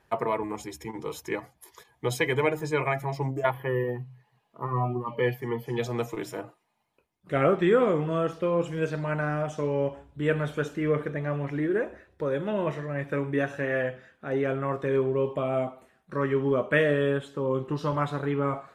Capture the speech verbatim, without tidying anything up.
a probar unos distintos, tío. No sé, ¿qué te parece si organizamos un viaje a Budapest y me enseñas dónde fuiste? Claro, tío, uno de estos fines de semana o viernes festivos que tengamos libre, podemos organizar un viaje ahí al norte de Europa, rollo Budapest, o incluso más arriba